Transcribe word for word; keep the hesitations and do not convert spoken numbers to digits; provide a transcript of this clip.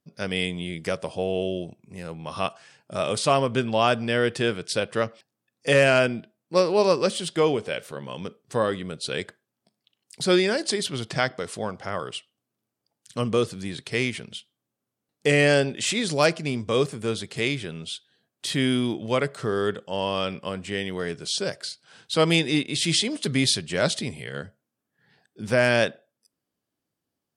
I mean, you got the whole, you know, Mah- uh, Osama bin Laden narrative, et cetera. And well, well, let's just go with that for a moment, for argument's sake. So the United States was attacked by foreign powers on both of these occasions. And she's likening both of those occasions to what occurred on, on January the sixth. So, I mean, it, she seems to be suggesting here that